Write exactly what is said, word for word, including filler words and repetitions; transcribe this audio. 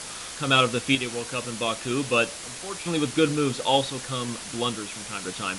come out of defeat at World Cup in Baku, but unfortunately with good moves also come blunders from time to time.